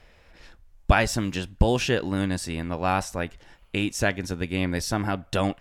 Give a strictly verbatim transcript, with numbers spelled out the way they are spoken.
by some just bullshit lunacy in the last like eight seconds of the game, they somehow don't